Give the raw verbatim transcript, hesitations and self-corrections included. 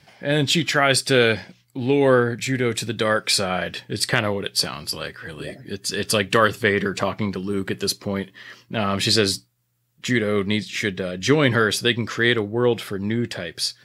And she tries to lure Judo to the dark side. It's kind of what it sounds like, really. Yeah. It's it's like Darth Vader talking to Luke at this point. Um, she says Judo needs should uh, join her so they can create a world for new types.